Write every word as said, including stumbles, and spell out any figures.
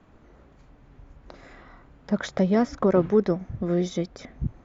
так что я скоро буду выжить